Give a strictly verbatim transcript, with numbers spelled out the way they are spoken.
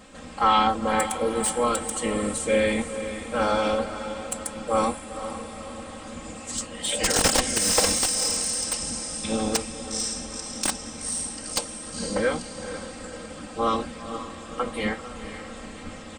Uh, Mac, I just want to say, uh, well, uh, there we go. Well, I'm here.